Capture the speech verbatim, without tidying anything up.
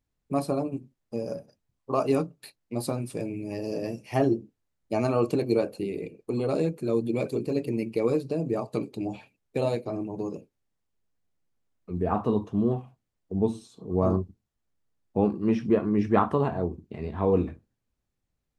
مثلا آه، رأيك مثلا في إن آه، هل، يعني أنا لو قلت لك دلوقتي قول لي رأيك، لو دلوقتي قلت لك إن الجواز ده بيعطل الطموح، إيه رأيك عن الموضوع ده؟ بيعطل الطموح. بص، هو أه. هو مش بي... مش بيعطلها قوي، يعني هقول لك.